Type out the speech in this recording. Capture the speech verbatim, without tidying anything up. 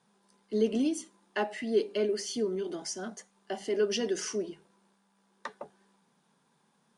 L'église, appuyée elle aussi au mur d'enceinte, a fait l'objet de fouilles.